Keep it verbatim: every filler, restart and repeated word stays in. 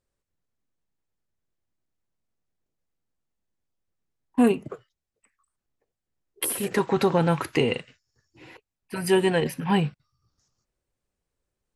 はい。聞いたことがなくて、存じ上げないですね。はい。